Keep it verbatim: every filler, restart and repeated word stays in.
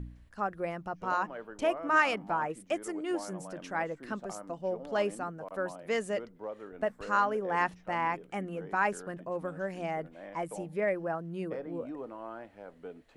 called Grandpapa. Take my advice. It's a nuisance to try to compass the whole place on the first visit. But Polly laughed back, and the advice went over her head, as he very well knew it would.